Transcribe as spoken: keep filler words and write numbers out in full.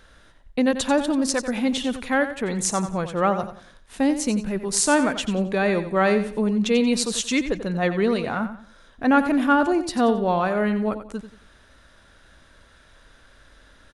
In a total misapprehension of character in some point or other, fancying people so much more gay or grave or ingenious or stupid than they really are, and I can hardly tell why or in what the